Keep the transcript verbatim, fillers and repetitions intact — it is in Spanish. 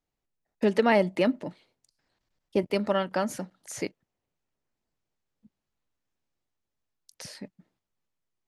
Pero el tema es el tiempo, y el tiempo no alcanza. Sí, sí.